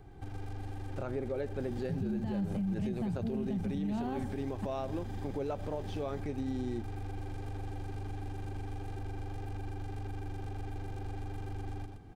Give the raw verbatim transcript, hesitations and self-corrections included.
tra virgolette leggende del genere, nel senso che è stato uno dei primi, se non il primo a farlo, con quell'approccio anche di